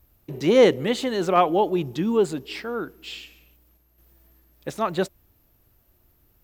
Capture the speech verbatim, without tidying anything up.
did. Mission is about what we do as a church. It's not just